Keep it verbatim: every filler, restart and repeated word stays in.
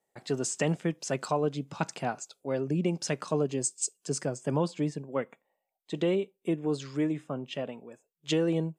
back to the Stanford Psychology Podcast, where leading psychologists discuss their most recent work. Today, it was really fun chatting with Jillian